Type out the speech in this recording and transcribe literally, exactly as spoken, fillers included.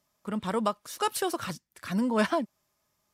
그럼 바로 막 수갑 채워서 가, 가는 거야?